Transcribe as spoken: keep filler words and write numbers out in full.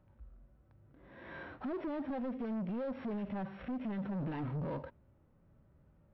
Heute treffe ich den Geochemiker Friedhelm von Blankenburg.